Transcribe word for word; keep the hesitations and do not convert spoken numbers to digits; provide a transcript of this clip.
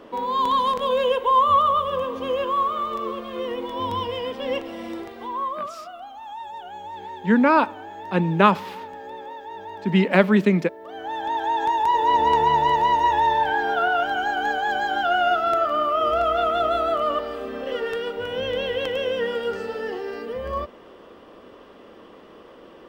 You're not enough to be everything to